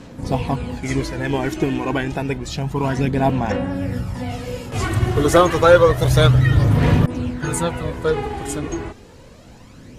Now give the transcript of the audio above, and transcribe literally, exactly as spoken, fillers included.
صحة خير وسلامة، وعرفت من المرابع ان انت عندك بلايستيشن فور وعايز اجي العب معاك. كل سنة وانت طيب يا دكتور سامح. كل سنة وانت طيب يا دكتور سامح.